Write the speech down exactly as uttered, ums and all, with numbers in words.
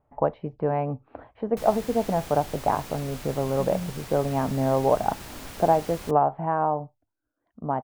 what she's doing. She's like obviously taking her foot off the gas on YouTube a little bit because she's building out mirror water. But I just love how much